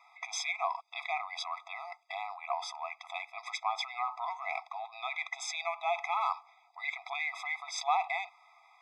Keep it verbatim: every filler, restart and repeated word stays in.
Casino. They've got a resort there, and we'd also like to thank them for sponsoring our program, golden nugget casino dot com, where you can play your favorite slot and